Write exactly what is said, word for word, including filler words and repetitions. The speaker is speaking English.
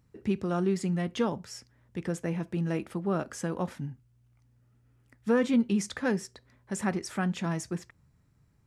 People are losing their jobs because they have been late for work so often. Virgin East Coast has had its franchise withdrawn.